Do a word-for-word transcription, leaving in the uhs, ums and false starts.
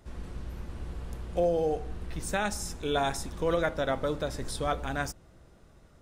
O quizás la psicóloga terapeuta sexual Ana